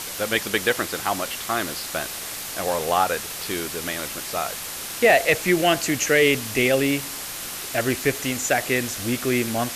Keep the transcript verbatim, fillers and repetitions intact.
That makes a big difference in how much time is spent or allotted to the management side. Yeah, if you want to trade daily, every fifteen seconds, weekly, monthly,